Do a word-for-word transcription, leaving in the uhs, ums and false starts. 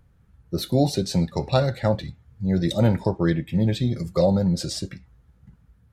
The school sits in Copiah County, near the unincorporated community of Gallman, Mississippi.